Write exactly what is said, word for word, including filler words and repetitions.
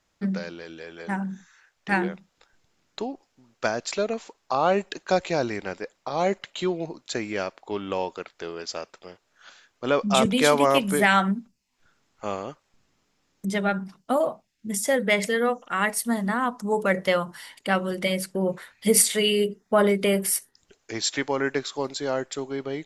हम्म, होता है, ले ले ले ले, हाँ ठीक है। हाँ। तो बैचलर ऑफ आर्ट का क्या लेना थे? आर्ट क्यों चाहिए आपको लॉ करते हुए साथ में? मतलब आप क्या जुडिशरी के वहां पे? एग्जाम हाँ। जब आप, ओ सर, बैचलर ऑफ आर्ट्स में है ना, आप वो पढ़ते हो, क्या बोलते हैं इसको, हिस्ट्री, पॉलिटिक्स। हिस्ट्री पॉलिटिक्स कौन सी आर्ट्स हो गई भाई?